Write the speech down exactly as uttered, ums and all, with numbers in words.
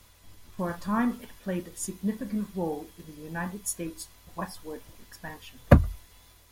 For a time it played a significant role in the United States westward expansion.